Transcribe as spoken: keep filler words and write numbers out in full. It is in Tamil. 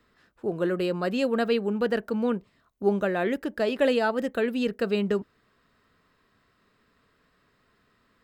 உங்களுடைய மதிய உணவை உண்பதற்கு முன் உங்கள் அழுக்கு கைகளையாவது கழுவியிருக்க வேண்டும்.